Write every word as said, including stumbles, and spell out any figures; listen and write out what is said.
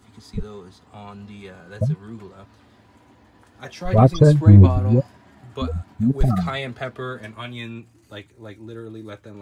You can see those on the, uh, that's arugula. I tried using a spray bottle, but with cayenne pepper and onion, like, like literally let them